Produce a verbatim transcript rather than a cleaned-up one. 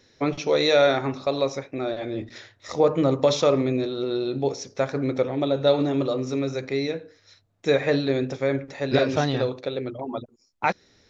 كمان شوية هنخلص احنا يعني اخواتنا البشر من البؤس بتاع خدمة العملاء ده، ونعمل أنظمة ذكية تحل، انت فاهم، تحل لا المشكلة ثانية، وتكلم العملاء.